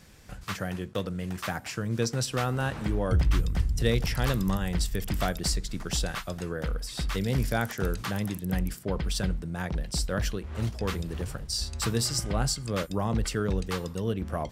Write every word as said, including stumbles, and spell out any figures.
and trying to build a manufacturing business around that, you are doomed. Today, China mines fifty-five to sixty percent of the rare earths. They manufacture ninety to ninety-four percent of the magnets. They're actually importing the difference. So this is less of a raw material availability problem